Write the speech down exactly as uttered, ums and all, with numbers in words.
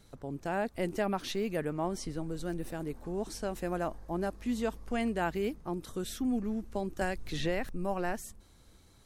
À Pontac, Intermarché également, s'ils ont besoin de faire des courses. Enfin voilà, on a plusieurs points d'arrêt entre Soumoulou, Pontac, Gers, Morlas.